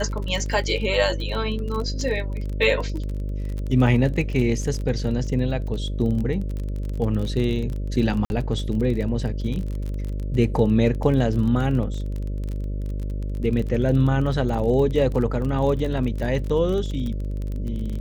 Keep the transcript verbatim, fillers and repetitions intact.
comidas callejeras y ay no, eso se ve muy feo. Imagínate que estas personas tienen la costumbre, o no sé si la mala costumbre diríamos aquí, de comer con las manos, de meter las manos a la olla, de colocar una olla en la mitad de todos y, y